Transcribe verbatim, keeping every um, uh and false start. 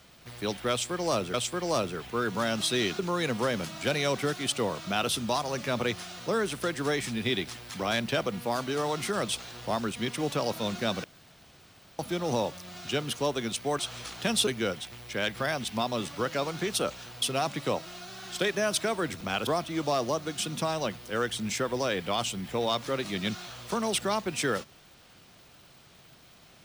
Fieldcrest Fertilizer, Crest Fertilizer, Prairie Brand Seed, The Marine of Raymond, Jenny O Turkey Store, Madison Bottling Company, Larry's Refrigeration and Heating, Brian Tebben, Farm Bureau Insurance, Farmers Mutual Telephone Company, Funeral Home, Jim's Clothing and Sports, Tensei Goods, Chad Kranz, Mama's Brick Oven Pizza, Synoptical. State Dance Coverage, Madison, brought to you by Ludwigson Tiling, Erickson Chevrolet, Dawson Co-op Credit Union, Fernald's Crop Insurance.